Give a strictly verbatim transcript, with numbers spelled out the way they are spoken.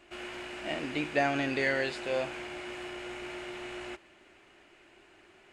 And deep down in there is the